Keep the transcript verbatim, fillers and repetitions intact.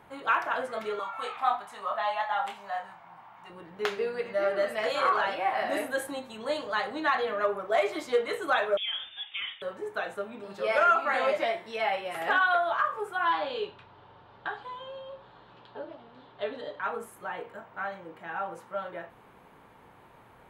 I thought it was gonna be a little quick pump or two. Okay, I thought we you know do what it do, do what it you know, do. That's, that's it. All, like yeah. This is the sneaky link. Like we're not in a relationship. This is like so this is like something you do with your yeah, girlfriend. You do with your, yeah, yeah. So I was like, okay, okay. Everything. I was like, I didn't even care. I was sprung out.